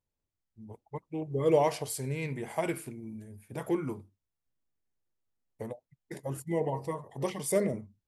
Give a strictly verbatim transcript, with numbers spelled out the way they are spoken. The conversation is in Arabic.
برضه بقاله عشر سنين بيحارب في ال- في ده كله. يعني ألفين وأربعتاشر حداشر سنة.